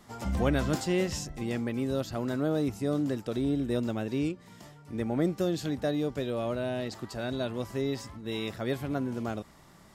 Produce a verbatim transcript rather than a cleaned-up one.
Buenas noches y bienvenidos a una nueva edición del Toril de Onda Madrid. De momento en solitario, pero ahora escucharán las voces de Javier Fernández de Mar.